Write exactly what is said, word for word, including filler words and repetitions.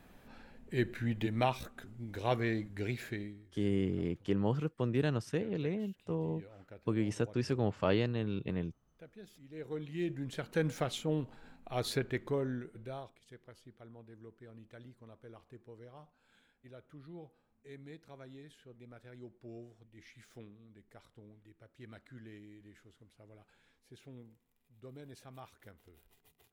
Et puis des marques gravées, griffées. Que, que el mouse respondiera, no sé, lento, o que quizás tuviese como falla en el, en el Ta pièce, il est relié d'une certaine façon à cette école d'art qui s'est principalement développée en Italie, qu'on appelle Arte Povera. Il a toujours aimé travailler sur des matériaux pauvres, des chiffons, des cartons, des papiers maculés, des choses comme ça. Voilà, c'est son domaine et sa marque un peu.